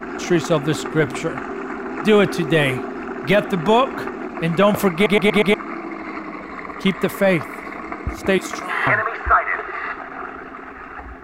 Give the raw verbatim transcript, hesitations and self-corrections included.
mysteries of the Scripture. Do it today. Get the book, and don't forget, get, get, get, keep the faith. Stay strong. Enemy sighted.